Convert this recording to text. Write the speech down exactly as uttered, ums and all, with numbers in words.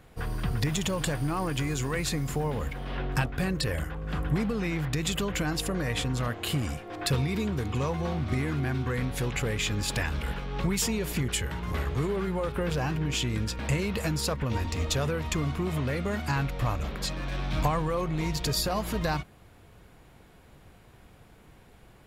Digital technology is racing forward. At Pentair, we believe digital transformations are key to leading the global beer membrane filtration standard. We see a future where brewery workers and machines aid and supplement each other to improve labor and products. Our road leads to self-adapt